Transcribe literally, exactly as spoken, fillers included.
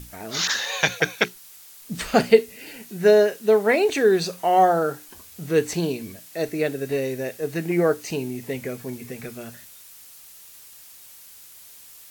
Island. But the the Rangers are the team at the end of the day, that the New York team you think of when you think of a